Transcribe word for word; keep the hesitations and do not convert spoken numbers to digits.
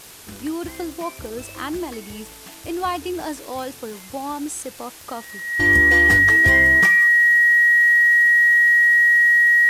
beautiful vocals and melodies, inviting us all for a warm sip of coffee.